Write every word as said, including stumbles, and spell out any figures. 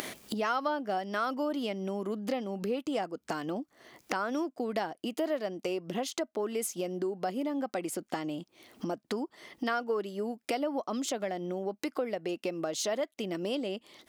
ಯಾವಾಗ ನಾಗೋರಿಯನ್ನು ರುದ್ರನು ಭೇಟಿಯಾಗುತ್ತಾನೋ, ತಾನೂ ಕೂಡ ಇತರರಂತೆ ಭ್ರಷ್ಟ ಪೊಲೀಸ್ ಎಂದು ಬಹಿರಂಗಪಡಿಸುತ್ತಾನೆ ಮತ್ತು ನಾಗೋರಿಯು ಕೆಲವು ಅಂಶಗಳನ್ನು ಒಪ್ಪಿಕೊಳ್ಳಬೇಕೆಂಬ ಷರತ್ತಿನ ಮೇಲೆ